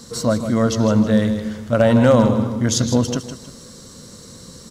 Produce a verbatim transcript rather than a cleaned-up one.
like yours one day, but I know you're supposed to